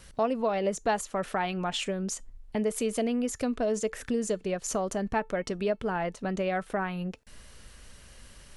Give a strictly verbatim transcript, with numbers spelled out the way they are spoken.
Olive oil is best for frying mushrooms, and the seasoning is composed exclusively of salt and pepper to be applied when they are frying.